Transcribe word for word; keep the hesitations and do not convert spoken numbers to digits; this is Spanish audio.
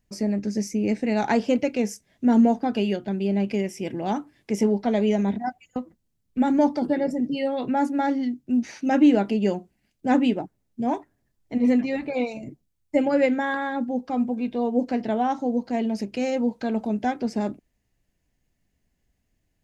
Entonces sí, es fregado. Hay gente que es más mosca que yo también, hay que decirlo, ¿ah? Que se busca la vida más rápido, más mosca en el sentido, más, más, uf, más viva que yo, más viva, ¿no? En el sentido de que se mueve más, busca un poquito, busca el trabajo, busca el no sé qué, busca los contactos, o sea,